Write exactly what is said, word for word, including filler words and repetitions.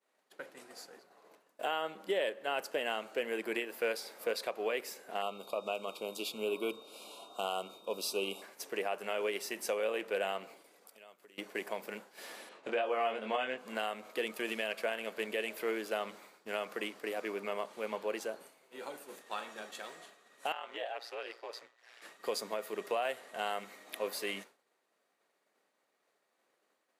expecting this season? Um, yeah, no, it's been um, been really good here the first first couple of weeks. Um, the club made my transition really good. Um, obviously, it's pretty hard to know where you sit so early, but um, you know, I'm pretty pretty confident about where I am at the moment, and um, getting through the amount of training I've been getting through is, um, you know, I'm pretty pretty happy with my, where my body's at. Are you hopeful of playing that challenge? Um, yeah, absolutely. Of course, I'm, of course, I'm hopeful to play. Um, obviously.